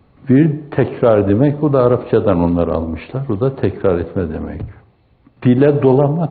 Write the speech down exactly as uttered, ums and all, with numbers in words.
Bir tekrar demek, o da Arapçadan onlar almışlar. O da tekrar etme demek. Dile dolamak